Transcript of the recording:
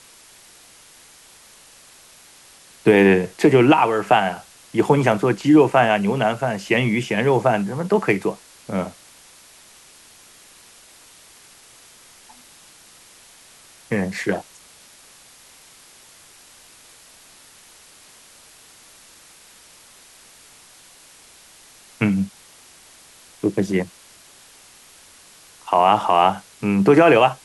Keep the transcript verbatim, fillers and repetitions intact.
对对，这就是辣味儿饭啊！以后你想做鸡肉饭呀、牛腩饭、咸鱼、咸肉饭，什么都可以做。嗯嗯，是啊，嗯，不客气。好啊好啊，嗯，多交流啊。